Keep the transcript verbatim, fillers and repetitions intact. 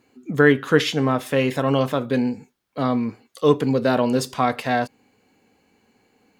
very Christian in my faith. I don't know if I've been um, open with that on this podcast.